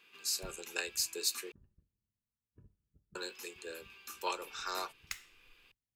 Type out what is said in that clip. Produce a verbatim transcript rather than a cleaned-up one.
the Southern Lakes District, predominantly the bottom half